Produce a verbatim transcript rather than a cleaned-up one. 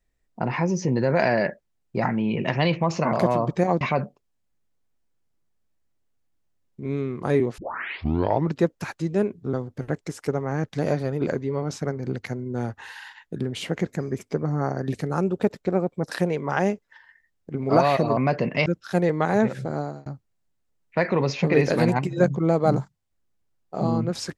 انا حاسس ان ده بقى، يعني الاغاني في مصر الكاتب اه بتاعه. حد. امم ايوه. عمرو دياب تحديدا لو تركز كده معاه تلاقي اغاني القديمه مثلا اللي كان، اللي مش فاكر كان بيكتبها، اللي كان عنده كاتب كده لغايه ما اتخانق معاه اه الملحن، عامه اي ده اتخانق معاه حاجة. ف... فاكره بس مش فاكر فبقت اسمه اغاني يعني الجديده عم. كلها بلح. اه مم. نفس